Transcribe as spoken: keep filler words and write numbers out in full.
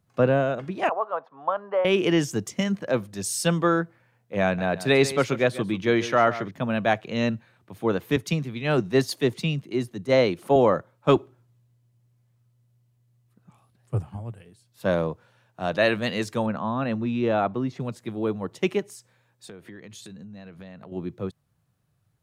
But, uh, but yeah, welcome. It's Monday. It is the tenth of December. And uh, uh, today's, today's special, special guest will be Jody Schreier. She'll be coming back in before the fifteenth. If you know, this fifteenth is the day for Hope. For the holidays. So uh, that event is going on, and we, uh, I believe she wants to give away more tickets. So if you're interested in that event, we'll be posting.